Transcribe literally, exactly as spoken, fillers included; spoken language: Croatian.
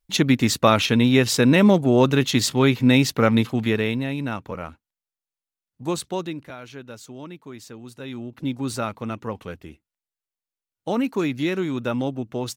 će biti spašeni jer se ne mogu odreći svojih neispravnih uvjerenja i napora. Gospodin kaže da su oni koji se uzdaju u knjigu zakona prokleti. Oni koji vjeruju da mogu postići